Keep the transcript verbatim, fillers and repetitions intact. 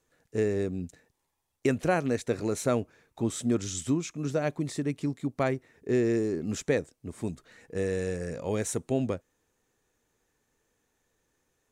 uh, entrar nesta relação com o Senhor Jesus, que nos dá a conhecer aquilo que o Pai uh, nos pede, no fundo, uh, ou essa pomba